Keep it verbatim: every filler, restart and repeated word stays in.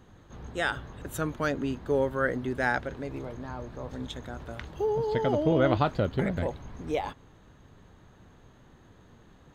Yeah, at some point we go over and do that, but maybe right now we go over and check out the pool. Let's check out the pool. They have a hot tub too, I think. Cool. Yeah.